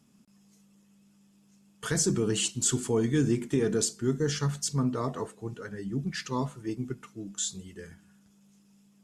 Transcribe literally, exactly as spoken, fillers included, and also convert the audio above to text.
Presseberichten zufolge legte er das Bürgerschaftsmandat aufgrund einer Jugendstrafe wegen Betrugs nieder.